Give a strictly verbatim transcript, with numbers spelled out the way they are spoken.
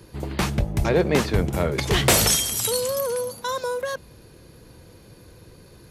I don't mean to impose.